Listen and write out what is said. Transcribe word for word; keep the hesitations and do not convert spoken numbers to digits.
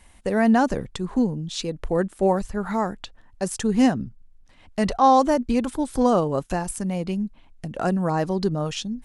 there another to whom she had poured forth her heart as to him, and all that beautiful flow of fascinating and unrivaled emotion?